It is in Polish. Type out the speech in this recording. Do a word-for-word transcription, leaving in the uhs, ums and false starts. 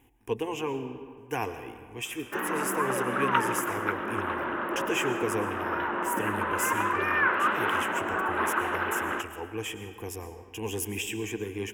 podążał dalej. Właściwie to, co zostało zrobione, zostawiał innym. Czy to się ukazało na stronie bez singla, czy na jakiejś przypadkowej składanki, czy w ogóle się nie ukazało, czy może zmieściło się do jakiegoś